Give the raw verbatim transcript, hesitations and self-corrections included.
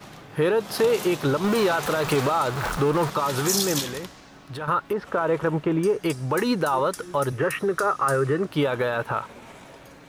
हेरत से एक लंबी यात्रा के बाद दोनों काज़विन में मिले, जहां इस कार्यक्रम के लिए एक बड़ी दावत और जश्न का आयोजन किया गया था।